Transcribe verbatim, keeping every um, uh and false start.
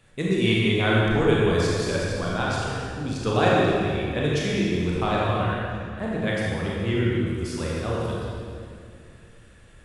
In the evening, I reported my success to my master, who was delighted at me and entreated me with high honor, and the next morning he removed the slain elephant.